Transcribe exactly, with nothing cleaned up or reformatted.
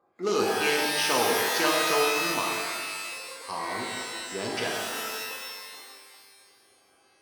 乐天授江州司马，唐·元稹。